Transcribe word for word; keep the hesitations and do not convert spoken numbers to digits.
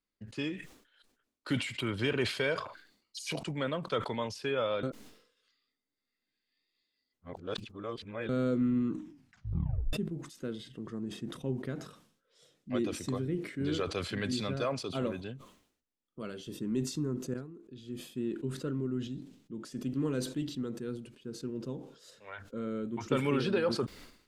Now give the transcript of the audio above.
activité que tu te verrais faire, surtout que maintenant que tu as commencé à... Euh, Alors là, du coup, là, moi, il- euh, j'ai fait beaucoup de stages, donc j'en ai fait trois ou quatre. ouais, Mais t'as fait c'est quoi? vrai Déjà, que t'as fait médecine déjà, interne, ça tu m'avais alors, dit? voilà, j'ai fait médecine interne, j'ai fait ophtalmologie, donc c'est techniquement l'aspect qui m'intéresse depuis assez longtemps. Ouais. Euh, donc je le fais Ophtalmologie, euh, d'ailleurs, ça depuis.